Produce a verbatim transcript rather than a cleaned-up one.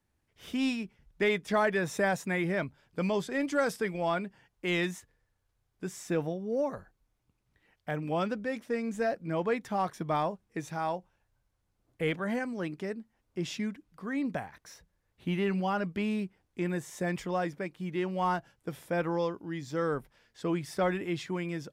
he they tried to assassinate him. The most interesting one is the Civil War. And one of the big things that nobody talks about is how Abraham Lincoln issued greenbacks. He didn't want to be in a centralized bank. He didn't want the Federal Reserve. So he started issuing his